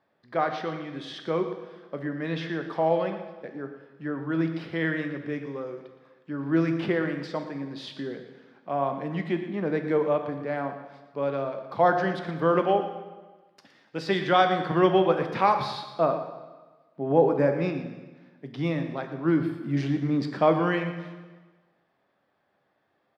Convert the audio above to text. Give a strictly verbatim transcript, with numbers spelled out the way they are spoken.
God's showing you the scope of your ministry or calling, that you're you're really carrying a big load. You're really carrying something in the Spirit. Um, and you could, you know, they can go up and down. But uh, Car Dreams convertible. Let's say you're driving a convertible, but the top's up. Well, what would that mean? Again, like the roof, usually means covering.